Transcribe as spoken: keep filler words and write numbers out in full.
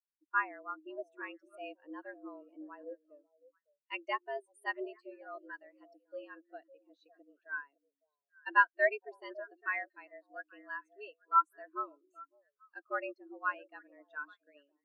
fire while he was trying to save another home in Wailuku. Agdepa's seventy-two-year-old mother had to flee on foot because she couldn't drive. About thirty percent of the firefighters working last week lost their homes, according to Hawaii Governor Josh Green.